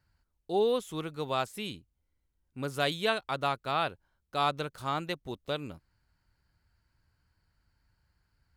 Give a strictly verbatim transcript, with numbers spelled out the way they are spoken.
ओह् सुर्गबासी मज़ाहिया अदाकार कादर खान दे पुत्तर न।